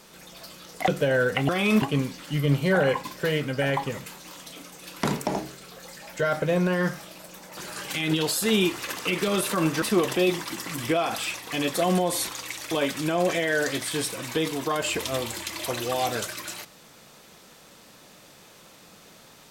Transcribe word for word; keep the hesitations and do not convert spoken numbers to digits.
Put there and rain, you can you can hear it creating a vacuum. Drop it in there, and you'll see it goes from to a big gush, and it's almost like no air. It's just a big rush of, of water.